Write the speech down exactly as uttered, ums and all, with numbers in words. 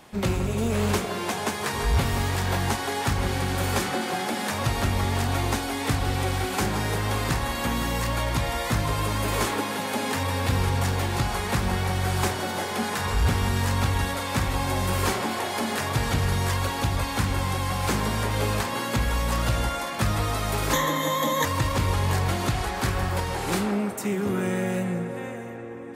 انتي وين